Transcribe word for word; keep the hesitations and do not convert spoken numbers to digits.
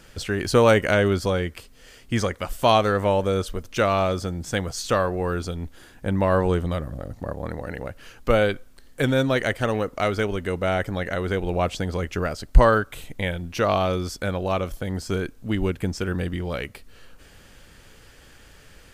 Street. So like I was like, he's like the father of all this with Jaws, and same with Star Wars and and Marvel, even though I don't really like Marvel anymore anyway. But and then like I kind of went, I was able to go back and like I was able to watch things like Jurassic Park and Jaws and a lot of things that we would consider maybe like